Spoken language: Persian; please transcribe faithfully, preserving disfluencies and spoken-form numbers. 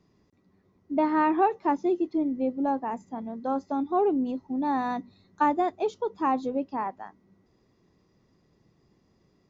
به هر حال کسایی که تو این وبلاگ هستن و داستان‌ها رو میخونن قطعاً عشق رو تجربه کردن.